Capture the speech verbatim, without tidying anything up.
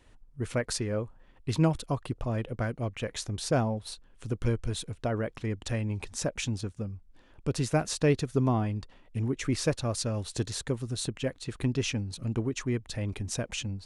reflexio, is not occupied about objects themselves for the purpose of directly obtaining conceptions of them, but is that state of the mind in which we set ourselves to discover the subjective conditions under which we obtain conceptions.